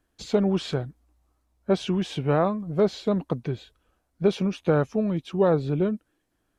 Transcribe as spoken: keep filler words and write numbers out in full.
Ass-a n wussan, ass wis sebɛa d ass amqeddes, d ass n usteɛfu yettwaɛezlen.